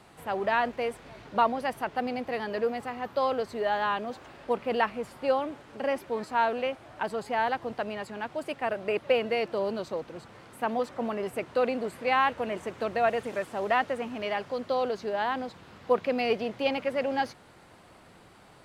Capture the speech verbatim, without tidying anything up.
restaurantes. Vamos a estar también entregándole un mensaje a todos los ciudadanos porque la gestión responsable asociada a la contaminación acústica depende de todos nosotros. Estamos como en el sector industrial, con el sector de bares y restaurantes, en general con todos los ciudadanos, porque Medellín tiene que ser una ciudad